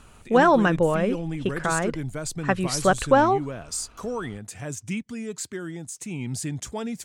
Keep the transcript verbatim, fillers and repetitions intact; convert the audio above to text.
Well, my boy, he cried, have you slept well? Corient has deeply experienced teams in twenty